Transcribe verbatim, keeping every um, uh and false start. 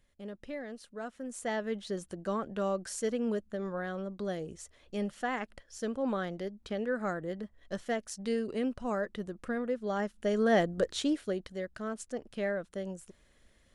In appearance, rough and savage as the gaunt dog sitting with them around the blaze. In fact, simple-minded, tender-hearted, effects due in part to the primitive life they led, but chiefly to their constant care of things